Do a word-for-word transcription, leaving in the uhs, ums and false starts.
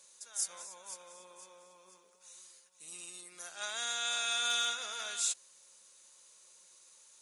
این